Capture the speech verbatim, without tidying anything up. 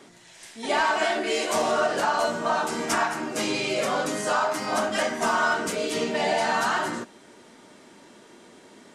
Ja, wenn wir Urlaub machen, packen wir uns Socken und dann fahren wir